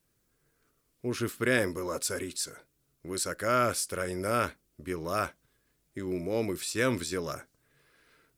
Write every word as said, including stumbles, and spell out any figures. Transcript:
Уж и впрямь была царица. Высока, стройна, бела, и умом, и всем взяла.